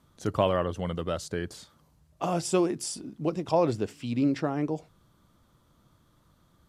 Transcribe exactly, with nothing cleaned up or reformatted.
So Colorado is one of the best states? Uh, so it's what they call it is the feeding triangle.